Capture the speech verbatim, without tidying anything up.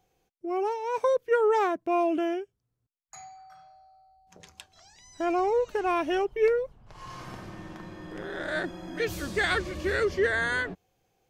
Well, I hope you're right, Baldy. Hello, can I help you? Uh, Mister Constitution?